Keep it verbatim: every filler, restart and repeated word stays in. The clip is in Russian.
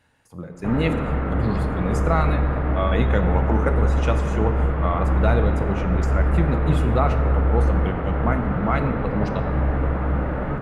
Поставляется нефть в дружественные страны, и как бы вокруг этого сейчас все распедаливается очень быстро, активно, и сюда же потом просто прибегут майнинг, потому что